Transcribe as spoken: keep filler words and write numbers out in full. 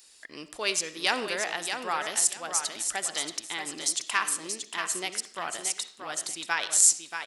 Poyser the Younger, as the broadest, was to be president, and Mister Casson, as next broadest, was to be vice.